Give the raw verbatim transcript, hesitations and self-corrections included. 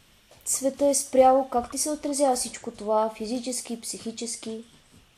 Света е спрял. Как ти се отразява всичко това? Физически, психически?